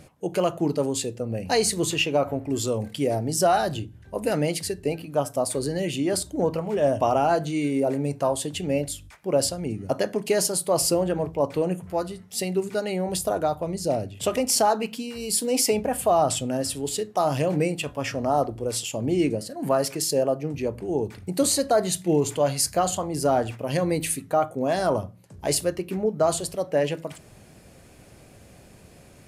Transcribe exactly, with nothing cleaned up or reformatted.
ou que ela curta você também. Aí se você chegar à conclusão que é amizade, obviamente que você tem que gastar suas energias com outra mulher. Parar de alimentar os sentimentos por essa amiga. Até porque essa situação de amor platônico pode, sem dúvida nenhuma, estragar com a amizade. Só que a gente sabe que isso nem sempre é fácil, né? Se você tá realmente apaixonado por essa sua amiga, você não vai esquecer ela de um dia pro outro. Então se você tá disposto a arriscar sua amizade para realmente ficar com ela, aí você vai ter que mudar sua estratégia para